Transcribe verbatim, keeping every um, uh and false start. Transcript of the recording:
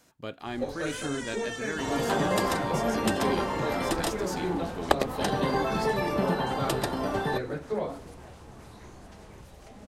But I'm pretty sure that at the very least, this is a test to see who's going to fall.